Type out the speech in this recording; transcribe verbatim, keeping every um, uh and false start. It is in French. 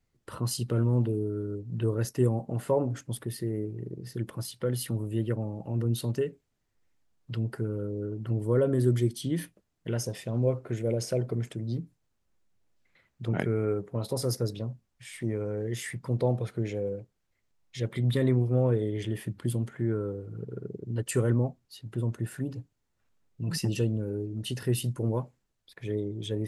principalement de, de rester en, en forme. Je pense que c'est, c'est le principal si on veut vieillir en, en bonne santé. Donc, euh, donc voilà mes objectifs. Là, ça fait un mois que je vais à la salle, comme je te le dis. Donc Ouais. euh, pour l'instant, ça se passe bien. Je suis, euh, je suis content parce que je- j'applique bien les mouvements et je les fais de plus en plus euh, naturellement. C'est de plus en plus fluide. Donc c'est déjà une, une petite réussite pour moi. Parce que j'avais, j'avais